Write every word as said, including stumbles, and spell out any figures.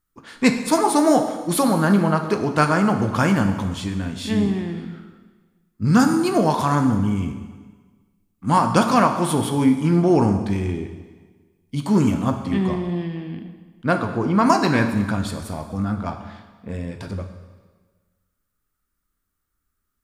で、そもそも嘘も何もなくてお互いの誤解なのかもしれないし、うん、何にもわからんのに、まあだからこそそういう陰謀論っていくんやなっていうか、うん、なんかこう今までのやつに関してはさ、こうなんか、えー、例えば